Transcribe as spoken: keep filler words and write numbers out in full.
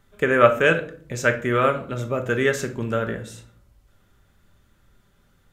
que debe hacer es activar las baterías secundarias.